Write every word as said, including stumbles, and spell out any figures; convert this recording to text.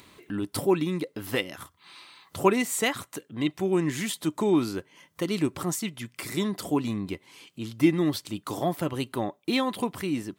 le trolling vert. Troller certes, mais pour une juste cause. Tel est le principe du green trolling. Il dénonce les grands fabricants et entreprises